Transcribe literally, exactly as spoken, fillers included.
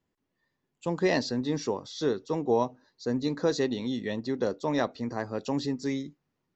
中科院神经所是中国神经科学领域研究的重要平台和中心之一。